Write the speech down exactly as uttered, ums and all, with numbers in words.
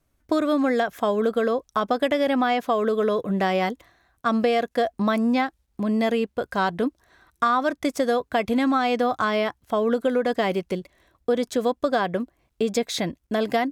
പൂർവമുള്ള ഫൗളുകളോ അപകടകരമായ ഫൗളുകളോ ഉണ്ടായാൽ അമ്പയർക്ക് മഞ്ഞ (മുന്നറിയിപ്പ്) കാർഡും ആവർത്തിച്ചതോ കഠിനമായതോ ആയ ഫൗളുകളുടെ കാര്യത്തിൽ ഒരു ചുവപ്പ് കാർഡും (ഇജെക്ഷൻ) നൽകാൻ